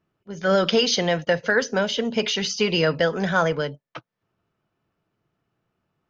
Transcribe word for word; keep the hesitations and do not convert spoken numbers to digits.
It was the location of the first motion picture studio built in Hollywood.